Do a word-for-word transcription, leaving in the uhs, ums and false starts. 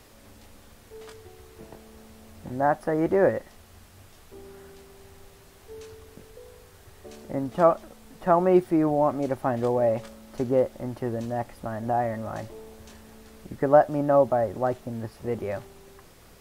And that's how you do it. And tell, tell me if you want me to find a way to get into the next mine, the iron mine. You could let me know by liking this video.